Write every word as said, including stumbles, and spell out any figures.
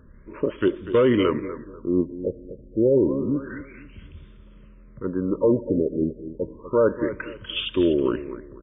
Prophet Balaam, who is a strange and ultimately a tragic story.